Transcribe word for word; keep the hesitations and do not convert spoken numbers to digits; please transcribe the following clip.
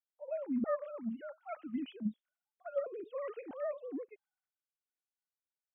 When we welcome your contributions, I always work in hard to look at